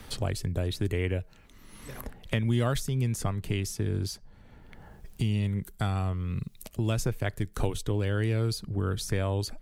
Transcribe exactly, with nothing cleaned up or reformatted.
slice and dice the data. Yeah. And we are seeing in some cases in um, less affected coastal areas where sales